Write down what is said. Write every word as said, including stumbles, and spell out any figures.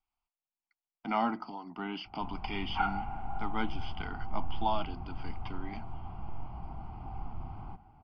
An article in British publication The Register applauded the victory.